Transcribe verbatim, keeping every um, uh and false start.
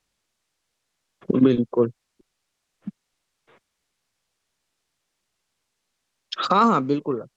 बिल्कुल। हाँ हाँ बिल्कुल।